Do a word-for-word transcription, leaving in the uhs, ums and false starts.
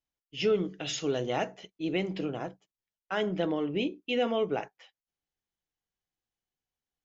Juny assolellat i ben tronat, any de molt vi i de molt blat.